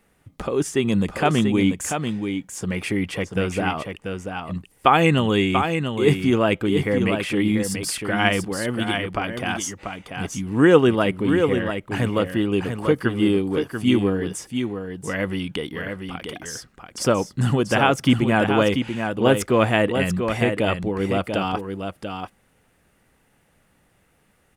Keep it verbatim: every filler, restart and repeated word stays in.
posting in the posting coming weeks. In the coming weeks. So make sure you check so those sure out. Check those out. And finally, finally, if you like what you hear, you make, like sure you, you subscribe wherever you get your podcasts. Your podcast. If you really like what you really hear, like what I'd you love hear, for you to leave a quick review with a few words, few words wherever you get your wherever you get your podcast. So with the so, housekeeping with out of the way, out of the let's way, go ahead let's and go pick up where we left off. Where we left off.